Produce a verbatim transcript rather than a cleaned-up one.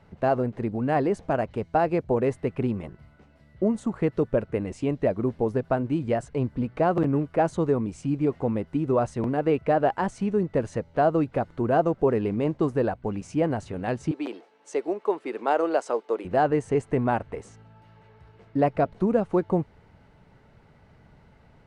dado en tribunales para que pague por este crimen. Un sujeto perteneciente a grupos de pandillas e implicado en un caso de homicidio cometido hace una década ha sido interceptado y capturado por elementos de la Policía Nacional Civil, según confirmaron las autoridades este martes. La captura fue con